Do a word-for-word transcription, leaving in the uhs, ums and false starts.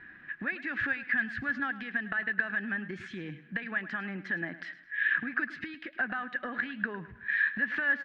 Radio frequency was not given by the government this year. They went on internet. We could speak about Origo, the first